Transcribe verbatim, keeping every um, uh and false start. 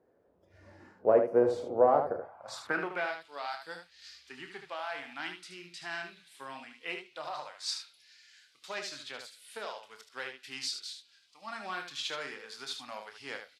like this rocker, a spindle-back rocker that you could buy in nineteen ten for only eight dollars. The place is just filled with great pieces. The one I wanted to show you is this one over here.